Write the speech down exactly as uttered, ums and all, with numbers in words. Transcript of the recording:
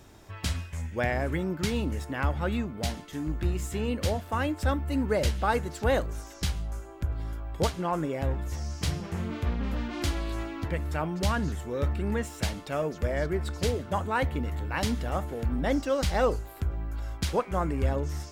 Wearing green is now how you want to be seen, or find something red by the twelfth. Putting on the elves. Pick someone who's working with Santa where it's cold, not like in Atlanta, for mental health. Putting on the elves.